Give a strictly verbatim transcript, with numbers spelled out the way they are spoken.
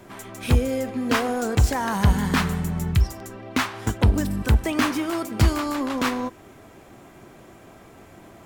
Hypnotized with the things you do.